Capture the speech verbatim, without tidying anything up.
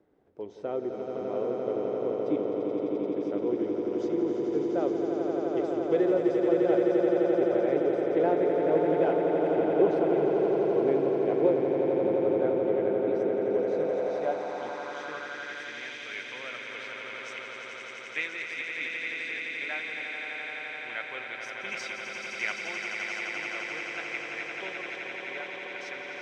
Responsable y transformador para un mejor Chile, desarrollo inclusivo y sustentable, que supere las desigualdades, que para ello es clave la unidad, generosamente ponernos de acuerdo con un programa que garantice la cohesión social, inclusión y crecimiento de todas las personas que debe existir clave un acuerdo explícito de apoyo.